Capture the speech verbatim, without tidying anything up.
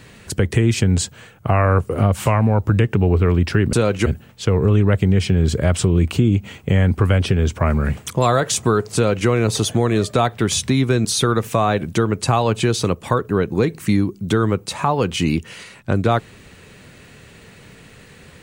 expectations are uh, far more predictable with early treatment. Uh, so early recognition is absolutely key, and prevention is primary. Well, our expert uh, joining us this morning is Doctor Stephen, certified dermatologist and a partner at Lakeview Dermatology. And Doctor